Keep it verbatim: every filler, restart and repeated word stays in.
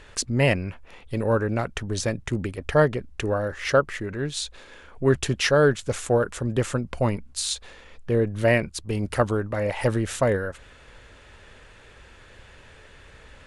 men, in order not to present too big a target to our sharpshooters, were to charge the fort from different points, their advance being covered by a heavy fire.